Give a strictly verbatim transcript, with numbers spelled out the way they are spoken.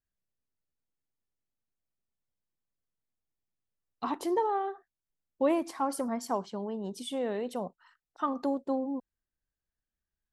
啊，真的吗？我也超喜欢小熊维尼，就是有一种胖嘟嘟